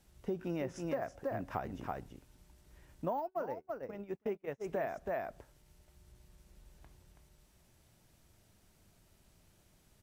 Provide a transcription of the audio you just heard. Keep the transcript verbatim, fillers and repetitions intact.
taking a taking step, step in Tai Chi. Tai Chi. Normally, Normally, when you take a take step, a step